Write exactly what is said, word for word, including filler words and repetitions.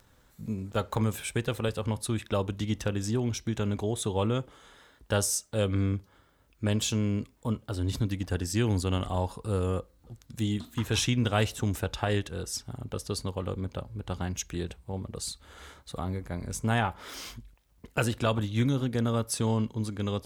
da kommen wir später vielleicht auch noch zu, ich glaube, Digitalisierung spielt da eine große Rolle, dass ähm, Menschen, und also nicht nur Digitalisierung, sondern auch äh, wie, wie verschieden Reichtum verteilt ist, ja, dass das eine Rolle mit da, mit da reinspielt, warum man das so angegangen ist. Naja, also ich glaube, die jüngere Generation, unsere Generation,